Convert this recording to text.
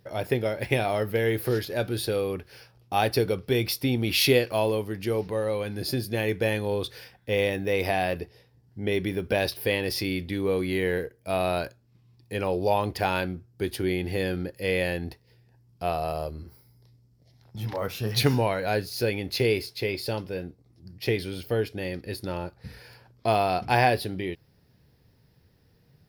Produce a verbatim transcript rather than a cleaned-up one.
I think our yeah our very first episode, I took a big steamy shit all over Joe Burrow and the Cincinnati Bengals, and they had maybe the best fantasy duo year uh, in a long time between him and um, Jamar Chase. Jamar, I was saying Chase, Chase something. Chase was his first name. It's not. Uh, I had some beers.